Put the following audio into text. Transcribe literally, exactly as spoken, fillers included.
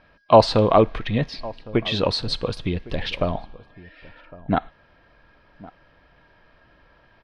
also outputting it, which is also supposed to be a text file. Now,